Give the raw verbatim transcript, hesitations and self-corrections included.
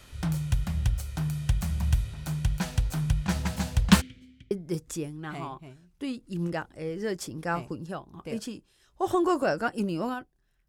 热情啦吼，对音乐的热情甲分享吼，尤其我反过过来讲，因为我讲